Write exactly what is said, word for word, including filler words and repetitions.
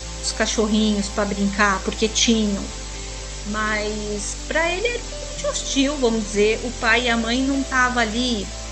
os cachorrinhos para brincar, porque tinham. Mas para ele era muito hostil, vamos dizer. O pai e a mãe não estavam ali